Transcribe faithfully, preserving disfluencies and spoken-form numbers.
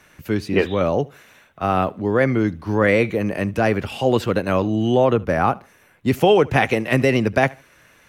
Fusi yes. as well. Uh, Waremu, Greg, and, and David Hollis, who I don't know a lot about. Your forward pack, and, and then in the back